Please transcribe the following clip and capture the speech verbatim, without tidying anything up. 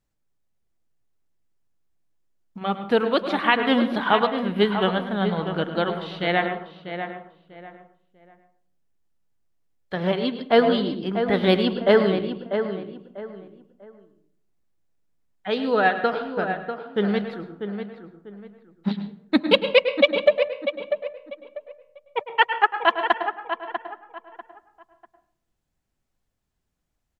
ما بتربطش حد من صحابك في فيسبا مثلا وتجرجره في الشارع؟ انت غريب قوي، انت غريب قوي. ايوه تحفه، في المترو في المترو في المترو.